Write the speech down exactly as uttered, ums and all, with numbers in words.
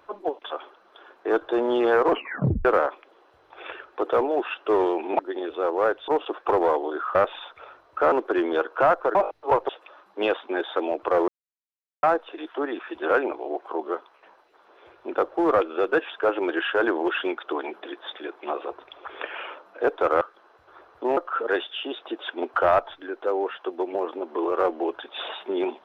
Работа. Это не рост пера, потому что организовать вопросов правовых, а например, как работать местное самоуправление на территории федерального округа. Такую задачу, скажем, решали в Вашингтоне тридцать лет назад. Это раз. Как расчистить МКАД для того, чтобы можно было работать с ним.